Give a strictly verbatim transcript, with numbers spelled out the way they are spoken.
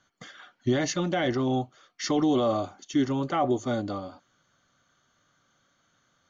原声带中收录了剧中大部分的